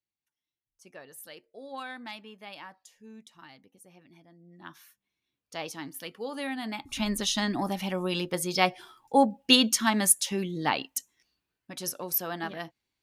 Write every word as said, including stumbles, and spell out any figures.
to go to sleep, or maybe they are too tired because they haven't had enough daytime sleep, or they're in a nap transition, or they've had a really busy day, or bedtime is too late, which is also another